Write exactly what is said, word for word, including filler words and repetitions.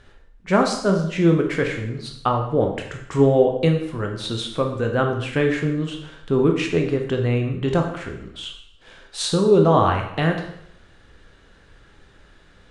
Just as geometricians are wont to draw inferences from their demonstrations, to which they give the name deductions, so will I add